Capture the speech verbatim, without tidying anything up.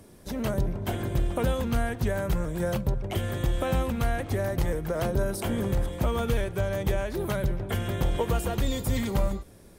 Follow my jam, yeah. Follow my jam, balance school. I'm a bed and I got you, man. Over stability, one.